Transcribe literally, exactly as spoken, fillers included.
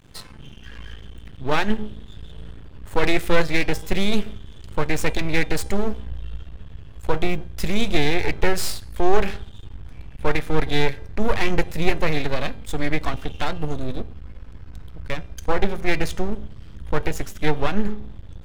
one, forty-first gate is three, forty-second gate is two, forty-three gate it is four, forty-four gate two and three ಅಂತ ಹೇಳಿದ್ದಾರೆ. So may be conflict ಆಗಬಹುದು ಇದು. Okay, forty-fifth gate is two, forty-sixth gate one,